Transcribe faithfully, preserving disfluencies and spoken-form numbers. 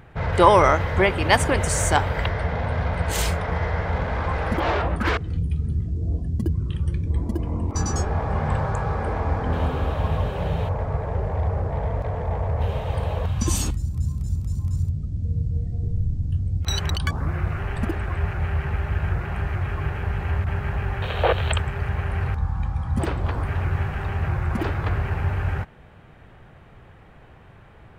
Door breaking, that's going to suck.